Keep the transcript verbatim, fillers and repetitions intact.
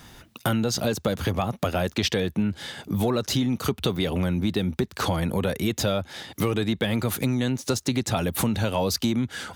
Anders als bei privat bereitgestellten, volatilen Kryptowährungen wie dem Bitcoin oder Ether würde die Bank of England das digitale Pfund herausgeben